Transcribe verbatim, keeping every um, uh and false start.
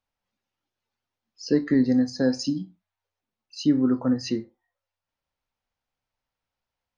C'est que je ne sais si, si vous le connaissez.